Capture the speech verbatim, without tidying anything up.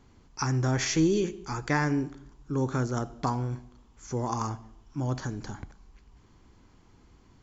and she again looked down for a moment.